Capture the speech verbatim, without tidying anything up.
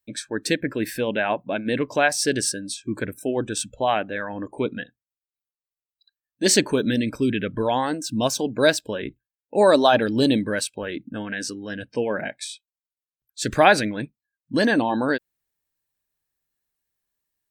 Tanks were typically filled out by middle-class citizens who could afford to supply their own equipment. This equipment included a bronze muscled breastplate or a lighter linen breastplate known as a linothorax. Surprisingly, linen armor